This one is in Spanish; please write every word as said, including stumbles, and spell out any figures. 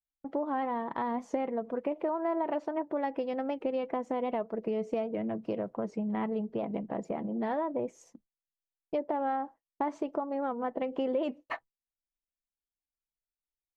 empujar a, a hacerlo, porque es que una de las razones por las que yo no me quería casar era porque yo decía, yo no quiero cocinar, limpiar, empasear, ni nada de eso. Yo estaba así con mi mamá tranquilita.